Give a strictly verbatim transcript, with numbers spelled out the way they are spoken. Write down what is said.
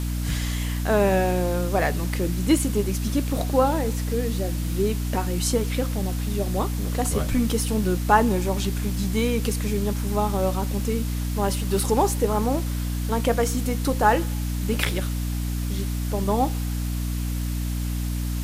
Euh, voilà, donc euh, l'idée c'était d'expliquer pourquoi est-ce que j'avais pas réussi à écrire pendant plusieurs mois. Donc là c'est ouais. plus une question de panne, genre j'ai plus d'idées, qu'est-ce que je vais bien pouvoir euh, raconter dans la suite de ce roman. C'était vraiment l'incapacité totale d'écrire. J'ai, pendant